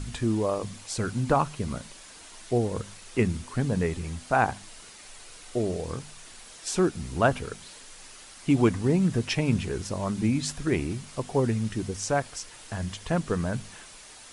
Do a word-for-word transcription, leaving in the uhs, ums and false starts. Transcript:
to a certain document, or incriminating fact, or certain letters. He would ring the changes on these three according to the sex and temperament